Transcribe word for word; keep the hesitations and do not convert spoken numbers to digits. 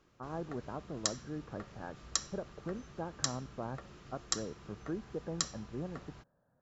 without the luxury price tag. Hit up quince dot com slash upgrade for free shipping and three hundred sixty